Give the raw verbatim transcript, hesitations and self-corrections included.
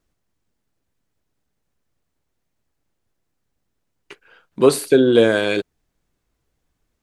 بص ال-